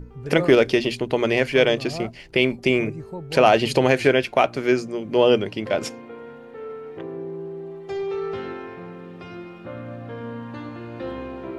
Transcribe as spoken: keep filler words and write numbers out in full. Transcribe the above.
Tranquilo, aqui a gente não toma nem refrigerante, assim. Tem, tem, sei lá, a gente toma refrigerante quatro vezes no, no ano aqui em casa.